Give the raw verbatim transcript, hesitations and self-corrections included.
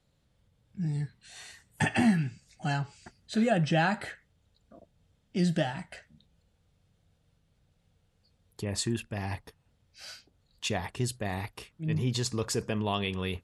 Yeah. Wow. So yeah, Jack is back. Guess who's back? Jack is back. Mm. And he just looks at them longingly.